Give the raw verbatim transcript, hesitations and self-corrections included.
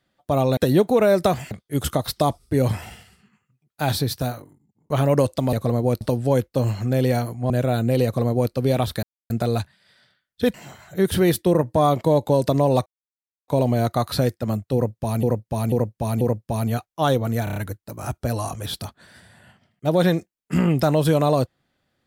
Taparalle Jukureilta yksi kaksi tappio, Ässistä vähän odottama, kolme voitto, voitto, neljä erään, neljä kolme voitto vieraskentällä. Sitten yksi viisi turpaan, K K:lta nolla kolme ja kaksi seitsemän turpaan, turpaan, turpaan, turpaan ja aivan järkyttävää pelaamista. Mä voisin tämän osion aloittaa